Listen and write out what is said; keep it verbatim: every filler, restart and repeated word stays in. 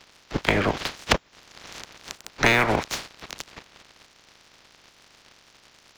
Бейрут. Бейрут.